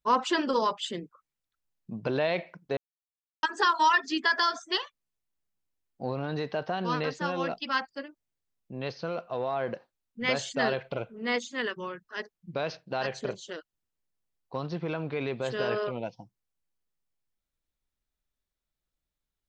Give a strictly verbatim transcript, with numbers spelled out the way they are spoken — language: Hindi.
ऑप्शन दो ऑप्शन। ब्लैक। कौन सा अवार्ड जीता था उसने? उन्होंने जीता था कौन सा नेशनल अवार्ड की बात करें? National award best national director. National award. Best अच्छा डायरेक्टर अच्छा कौन सी फिल्म के लिए बेस्ट अच्छा। डायरेक्टर मिला था?